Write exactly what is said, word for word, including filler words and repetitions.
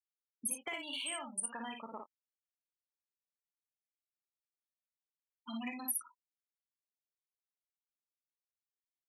絶対に部屋を覗かないこと。守れますか？